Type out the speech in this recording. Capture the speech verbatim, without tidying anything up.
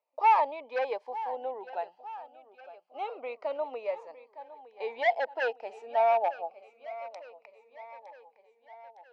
Kwa ni dua ye fufu no ruguan. Nimbrika no mu yezan. Ewie epe kesi nara wo ho.